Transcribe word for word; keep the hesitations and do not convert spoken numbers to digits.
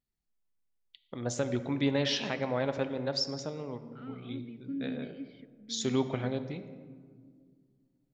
مثلا بيكون بيناقش حاجة معينة في علم النفس مثلا اه اه بيكون بيناقش بيناقش والسلوك والحاجات دي.